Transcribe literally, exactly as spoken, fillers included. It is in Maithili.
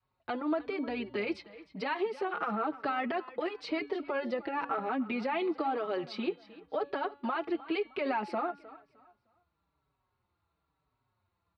अनुमति दैत अछि जाहि सँ अहाँ कार्डक ओहि क्षेत्र पर जकरा अहाँ डिजाइन कऽ रहल छी ओतऽ मात्र क्लिक केला सँ